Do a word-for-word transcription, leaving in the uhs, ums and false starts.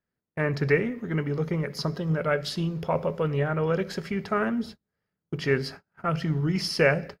And today we're going to be looking at something that I've seen pop up on the analytics a few times, which is how to reset